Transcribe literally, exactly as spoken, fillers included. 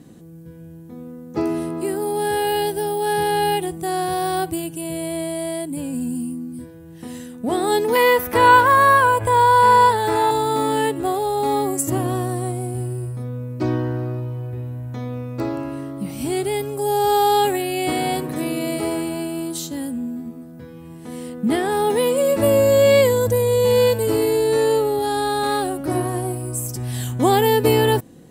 You were the Word at the beginning, one with God the Lord Most High. Your hidden glory in creation, now revealed in you are Christ. What a beautiful